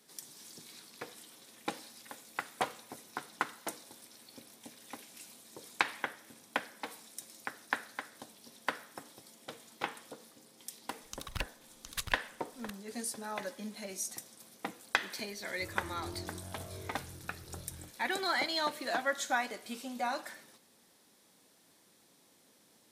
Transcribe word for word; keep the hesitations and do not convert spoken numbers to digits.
Mm, you can smell the bean paste. The taste already come out. I don't know any of you ever tried a Peking duck?